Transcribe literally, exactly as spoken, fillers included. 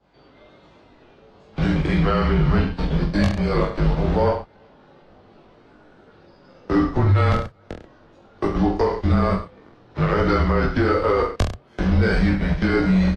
للإمام المجد الدين رحمه الله. كنا قد وقفنا على ما جاء في النهي الرجالي